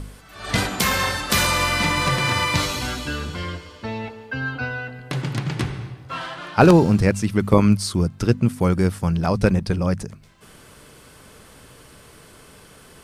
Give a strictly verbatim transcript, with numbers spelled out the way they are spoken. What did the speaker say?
Hallo und herzlich willkommen zur dritten Folge von Lauter nette Leute.